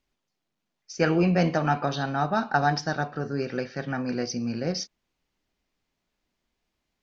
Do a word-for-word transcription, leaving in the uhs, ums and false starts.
Si algú inventa una cosa nova, abans de reproduir-la i fer-ne milers i milers